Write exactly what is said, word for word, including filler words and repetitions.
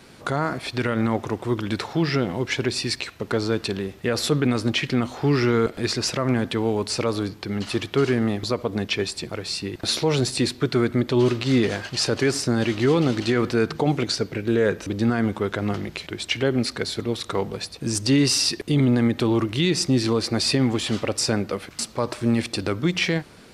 Федеральный округ выглядит хуже общероссийских показателей. И особенно значительно хуже, если сравнивать его вот с развитыми территориями в западной части России. Сложности испытывает металлургия и, соответственно, регионы, где вот этот комплекс определяет динамику экономики. То есть Челябинская, Свердловская область. Здесь именно металлургия снизилась на семь-восемь процентов. Спад в нефтедобыче.